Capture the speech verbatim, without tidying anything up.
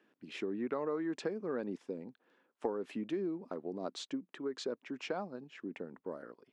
Be sure you don't owe your tailor anything, for if you do, I will not stoop to accept your challenge," returned Brierly.